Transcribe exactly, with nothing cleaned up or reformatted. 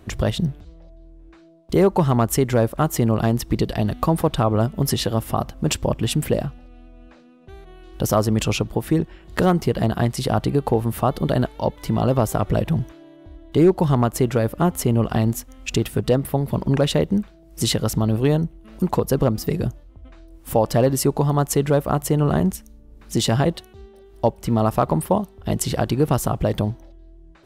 sprechen. Der Yokohama C-Drive A C null eins bietet eine komfortable und sichere Fahrt mit sportlichem Flair. Das asymmetrische Profil garantiert eine einzigartige Kurvenfahrt und eine optimale Wasserableitung. Der Yokohama C-Drive A C null eins steht für Dämpfung von Ungleichheiten, sicheres Manövrieren und kurze Bremswege. Vorteile des Yokohama C-Drive A C null eins: Sicherheit, optimaler Fahrkomfort, einzigartige Wasserableitung.